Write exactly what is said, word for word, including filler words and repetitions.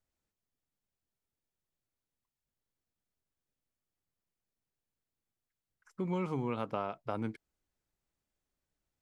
흐물흐물하다 나는